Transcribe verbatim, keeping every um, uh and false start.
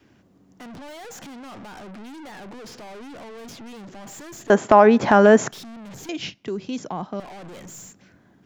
Employers cannot but agree that a good story always reinforces the storyteller's key message to his or her audience.